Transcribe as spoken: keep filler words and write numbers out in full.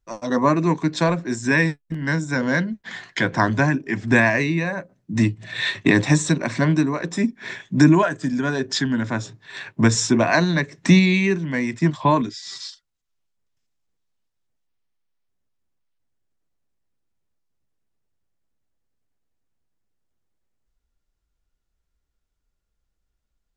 انا برضو ما كنتش اعرف ازاي الناس زمان كانت عندها الابداعيه دي. يعني تحس الافلام دلوقتي دلوقتي اللي بدات تشم نفسها، بس بقالنا كتير ميتين خالص.